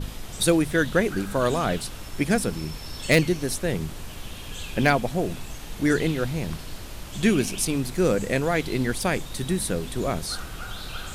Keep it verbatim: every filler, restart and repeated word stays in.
So we feared greatly for our lives because of you, and did this thing. And now behold, we are in your hand. Do as it seems good and right in your sight to do so to us.